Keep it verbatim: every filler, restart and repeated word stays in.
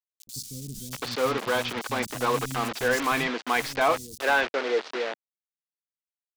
episode of Ratchet and Clank Developer Commentary. My name is Mike Stout. And I'm Tony Garcia.